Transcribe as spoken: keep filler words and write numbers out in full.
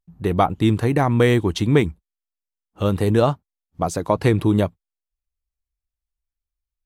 để bạn tìm thấy đam mê của chính mình. Hơn thế nữa, bạn sẽ có thêm thu nhập.